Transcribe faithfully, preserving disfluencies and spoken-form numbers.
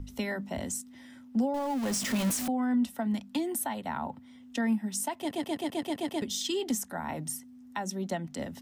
therapist, Laurel was transformed from the inside out during her second, which she describes as redemptive.